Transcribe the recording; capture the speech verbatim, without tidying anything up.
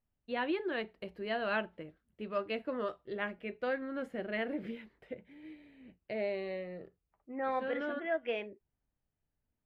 Y habiendo est- estudiado arte, tipo que es como la que todo el mundo se re arrepiente. Eh, No, yo pero yo no, creo que